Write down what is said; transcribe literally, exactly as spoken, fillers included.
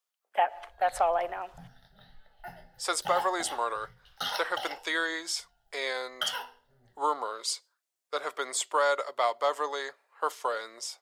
That that's all I know. Since Beverly's murder, there have been theories and rumors that have been spread about Beverly, her friends,